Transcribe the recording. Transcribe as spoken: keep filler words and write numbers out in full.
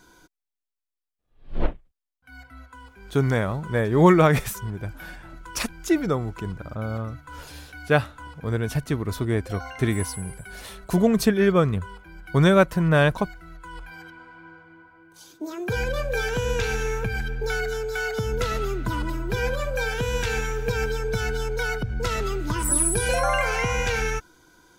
좋네요. 네, 요걸로 하겠습니다. 찻집이 너무 웃긴다. 아, 자, 오늘은 찻집으로 소개해 드리겠습니다. 구공칠일 번님, 오늘 같은 날 커피